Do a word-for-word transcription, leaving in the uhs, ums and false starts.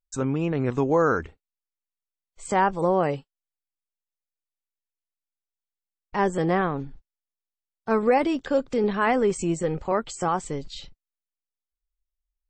The meaning of the word Saveloy. As a noun, a ready cooked and highly seasoned pork sausage.